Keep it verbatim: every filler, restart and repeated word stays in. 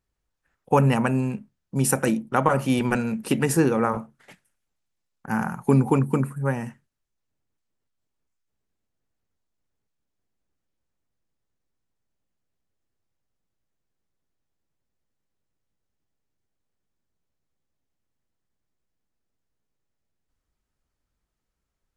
คนเนี่ยมันมีสติแล้วบางทีมันคิดไม่ซื่อกับเราอ่าคุณคุณคุณคุณแม่